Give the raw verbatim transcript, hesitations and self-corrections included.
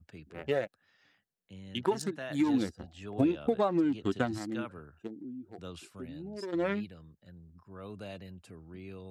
예. 이것을 이용해서 공포감을 조장하는 의혹, 음모론을